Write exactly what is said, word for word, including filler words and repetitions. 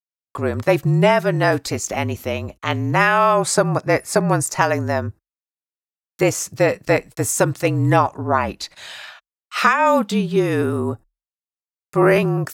room. They've never noticed anything, and now someone that someone's telling them this that that there's something not right. How do you bring